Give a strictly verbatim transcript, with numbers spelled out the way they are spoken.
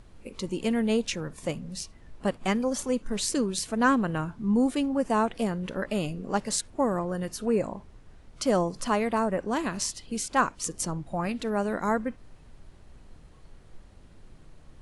to the inner nature of things, but endlessly pursues phenomena, moving without end or aim, like a squirrel in its wheel, till, tired out at last, he stops at some point or other arbit